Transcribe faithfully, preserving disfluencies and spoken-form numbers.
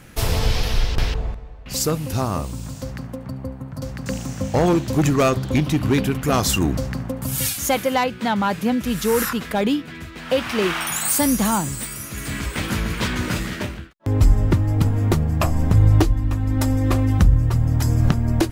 Sandhan. All Gujarat Integrated Classroom. Satellite na madhyamથી જોડતી કડી એટલે સંધાન.